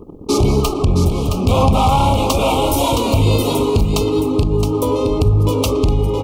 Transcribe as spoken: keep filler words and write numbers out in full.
Nobody better than you.